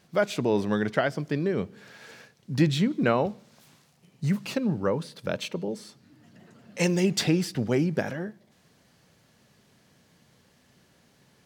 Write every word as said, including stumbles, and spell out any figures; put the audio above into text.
vegetables, and we're going to try something new. Did you know you can roast vegetables and they taste way better?